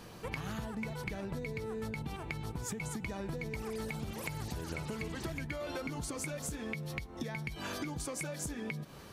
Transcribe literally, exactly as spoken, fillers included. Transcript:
All the hot girl them, sexy girl them. I love it when the girl them look so sexy. Yeah, look so sexy.